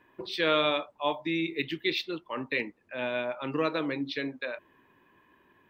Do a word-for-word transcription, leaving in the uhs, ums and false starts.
Uh, of the educational content, uh, Anuradha mentioned uh,